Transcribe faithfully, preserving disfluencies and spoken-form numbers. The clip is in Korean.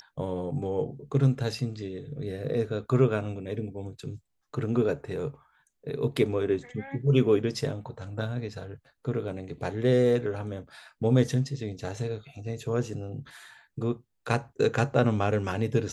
어, 뭐 그런 탓인지 예, 애가 걸어가는구나 이런 거 보면 좀 그런 것 같아요. 에, 어깨 뭐 이렇게 구부리고 이렇지 않고 당당하게 잘 걸어가는 게 발레를 하면 몸의 전체적인 자세가 굉장히 좋아지는 것 같, 같다는 말을 많이 들었어요.